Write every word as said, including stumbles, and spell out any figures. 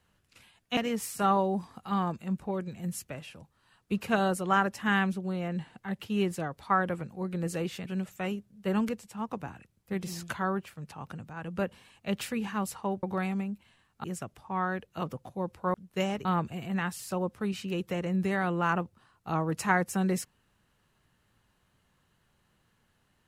That is so um, important and special, because a lot of times when our kids are part of an organization of faith, they don't get to talk about it. They're discouraged mm-hmm. from talking about it. But at Treehouse Hope programming uh, is a part of the core program, that, um, and, and I so appreciate that. And there are a lot of uh, retired Sunday